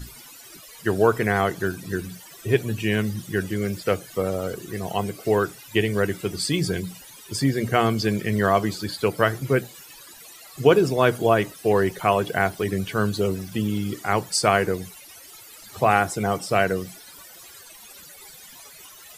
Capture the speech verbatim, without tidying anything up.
you're working out, you're you're hitting the gym, you're doing stuff, uh, you know, on the court, getting ready for the season. The season comes and, and you're obviously still practicing. But what is life like for a college athlete in terms of the outside of class and outside of